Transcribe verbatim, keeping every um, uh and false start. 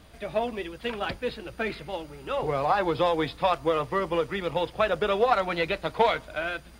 To hold me to a thing like this in the face of all we know. Well, I was always taught where a verbal agreement holds quite a bit of water when you get to court. Uh,